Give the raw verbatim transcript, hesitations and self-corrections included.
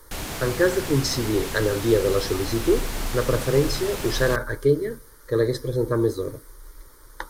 En cas de coincidir en el dia de la sol·licitud, la preferència us serà aquella que l'hagués presentat més d'hora.